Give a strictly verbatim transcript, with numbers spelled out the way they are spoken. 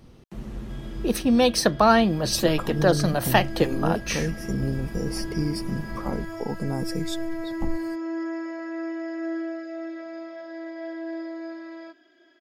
If he makes a buying mistake, it doesn't affect him much. Both in universities and private organizations.